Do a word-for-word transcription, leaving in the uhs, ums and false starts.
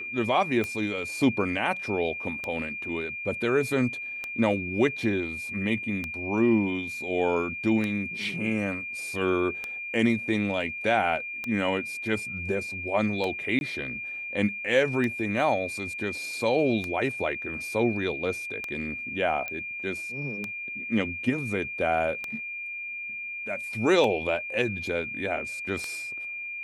there's obviously a supernatural component to it, but there isn't, you know, witches making brews or doing chants or anything like that. You know, it's just this one location, and everything else is just so lifelike and so realistic. And yeah, it just, mm. you know, gives it that, that thrill, that edge that, yeah, it's just,